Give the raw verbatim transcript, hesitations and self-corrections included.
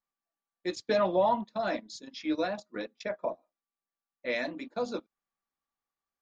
It's been a long time since she last read Chekhov, and because of